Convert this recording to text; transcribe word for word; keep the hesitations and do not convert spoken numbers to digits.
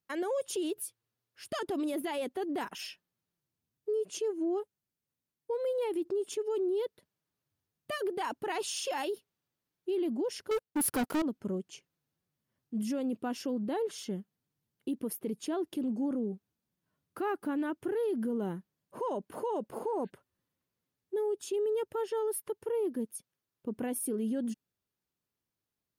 а научить. Что ты мне за это дашь?» «Ничего. У меня ведь ничего нет». «Тогда прощай!» И лягушка ускакала прочь. Джонни пошел дальше и повстречал кенгуру. Как она прыгала! Хоп-хоп-хоп! «Научи меня, пожалуйста, прыгать», — попросил ее Джонни.